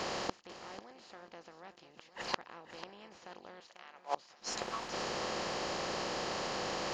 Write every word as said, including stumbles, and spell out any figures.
The island served as a refuge for Albanian settlers' animals.